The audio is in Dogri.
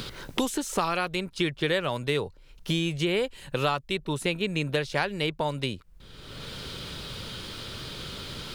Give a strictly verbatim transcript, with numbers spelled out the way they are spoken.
तुस सारा दिन चिड़चिड़े रौंह्‌दे ओ की जे रातीं तुसें गी नींदर शैल नेईं पौंदी।